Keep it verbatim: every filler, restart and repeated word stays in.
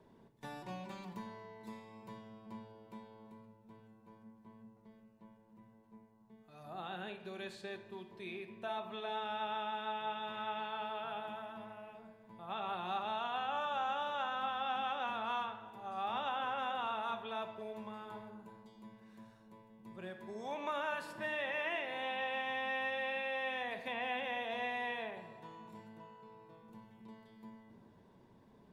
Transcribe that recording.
Ai, dorese τούτη ταύλα, αύλα που μα, βρε που είμαστε,